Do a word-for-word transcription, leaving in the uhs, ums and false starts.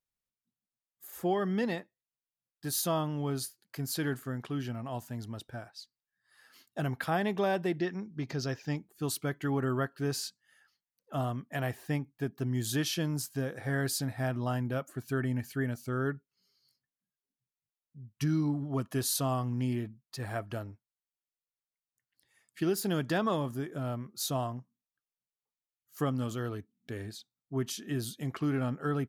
for a minute, this song was considered for inclusion on All Things Must Pass. And I'm kind of glad they didn't, because I think Phil Spector would have wrecked this. Um, and I think that the musicians that Harrison had lined up for thirty and a three and a third do what this song needed to have done. If you listen to a demo of the um, song from those early days, which is included on early